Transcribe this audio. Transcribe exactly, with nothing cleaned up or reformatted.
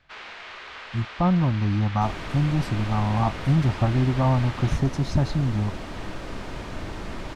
一般論で言えば、援助する側は援助される側の屈折した心理を